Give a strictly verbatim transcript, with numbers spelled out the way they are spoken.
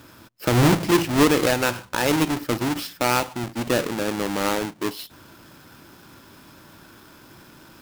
Vermutlich wurde er nach einigen Versuchsfahrten wieder in einen normalen Bus